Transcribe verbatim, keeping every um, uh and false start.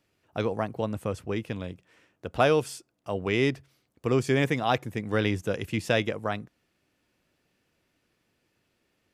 I got rank one the first week in League. The playoffs are weird, but also the only thing I can think really is that if you say get ranked